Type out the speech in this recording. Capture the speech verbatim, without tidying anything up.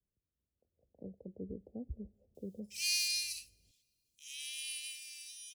Это будет два плюс четыре.